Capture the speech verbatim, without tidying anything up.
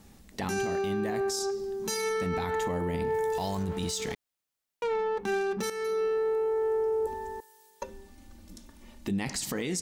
down to our index, then back to our ring, all on the B string. The next phrase